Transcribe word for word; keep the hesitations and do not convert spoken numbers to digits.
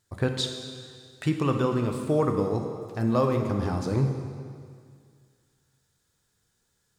market. People are building affordable and low-income housing.